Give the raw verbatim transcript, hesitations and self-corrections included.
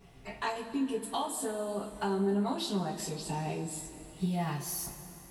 I think it's also um, an emotional exercise. Yes.